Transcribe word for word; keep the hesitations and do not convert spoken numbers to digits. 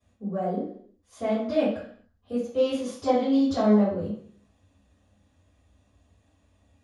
Well, said Dick. His face steadily turned away.